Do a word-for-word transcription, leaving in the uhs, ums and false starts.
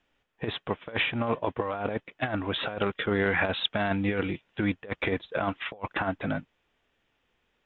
His professional operatic and recital career has spanned nearly three decades on four continents.